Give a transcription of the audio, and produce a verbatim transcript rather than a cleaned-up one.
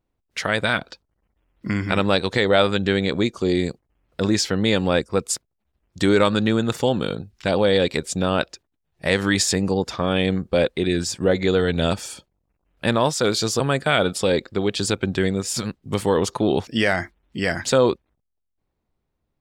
try that. Mm-hmm. And I'm like, okay, rather than doing it weekly, at least for me, I'm like, let's do it on the new and the full moon. That way, like, it's not every single time, but it is regular enough. And also, it's just, oh my God, it's like the witches have been doing this before it was cool. Yeah, yeah. So